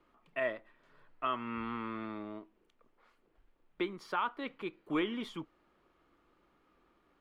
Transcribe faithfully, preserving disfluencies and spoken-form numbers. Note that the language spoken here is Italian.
è um, pensate che quelli su